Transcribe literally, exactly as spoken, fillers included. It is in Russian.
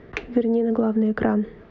верни на главный экран